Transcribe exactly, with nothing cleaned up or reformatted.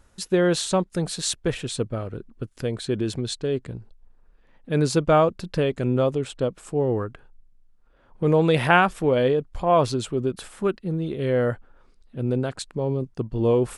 There is something suspicious about it, but thinks it is mistaken, and is about to take another step forward. When only halfway, it pauses with its foot in the air, and the next moment the blow